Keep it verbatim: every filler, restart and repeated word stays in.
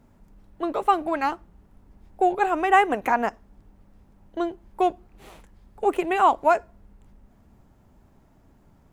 มึงก็ฟังกูนะกูก็ทำไม่ได้เหมือนกันอะมึงกูกูคิดไม่ออกว่า